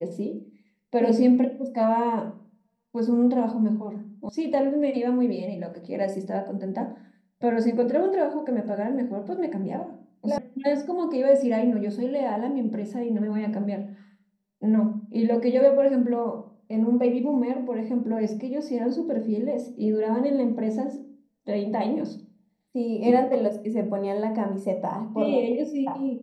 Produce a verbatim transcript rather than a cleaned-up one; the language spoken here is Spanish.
así, pero siempre buscaba pues un trabajo mejor. Sí, tal vez me iba muy bien y lo que quieras y estaba contenta, pero si encontraba un trabajo que me pagaran mejor, pues me cambiaba. O sea, no es como que iba a decir, ay, no, yo soy leal a mi empresa y no me voy a cambiar. No. Y lo que yo veo, por ejemplo, en un baby boomer, por ejemplo, es que ellos sí eran súper fieles y duraban en la empresa treinta años. Sí, eran de los que se ponían la camiseta. Por sí, ellos sí,